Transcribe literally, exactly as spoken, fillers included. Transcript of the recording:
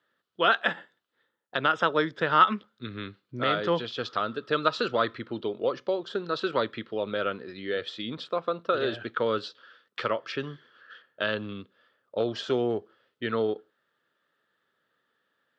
What? And that's allowed to happen? Mm-hmm. Mental. Uh, just, just hand it to him. This is why people don't watch boxing. This is why people are more into the U F C and stuff, isn't it? Yeah. Is because corruption and also, you know,